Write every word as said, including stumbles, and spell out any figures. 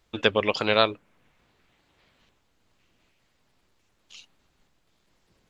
por lo general.